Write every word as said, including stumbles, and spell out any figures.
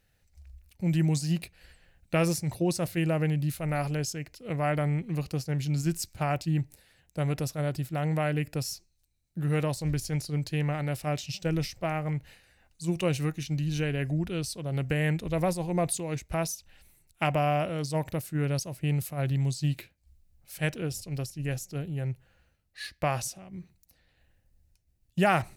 Und die Musik, das ist ein großer Fehler, wenn ihr die vernachlässigt, weil dann wird das nämlich eine Sitzparty, dann wird das relativ langweilig. Das gehört auch so ein bisschen zu dem Thema an der falschen Stelle sparen. Sucht euch wirklich einen D J, der gut ist oder eine Band oder was auch immer zu euch passt, aber äh, sorgt dafür, dass auf jeden Fall die Musik fett ist und dass die Gäste ihren Spaß haben. Ja,